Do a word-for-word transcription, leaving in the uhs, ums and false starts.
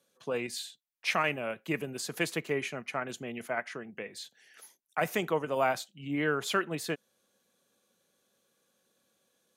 place China, given the sophistication of China's manufacturing base. I think over the last year, certainly since